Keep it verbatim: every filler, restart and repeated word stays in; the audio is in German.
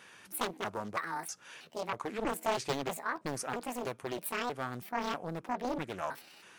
Zentnerbombe aus. Die Evakuierungsdurchgänge des Ordnungsamtes und der Polizei waren vorher ohne Probleme gelaufen.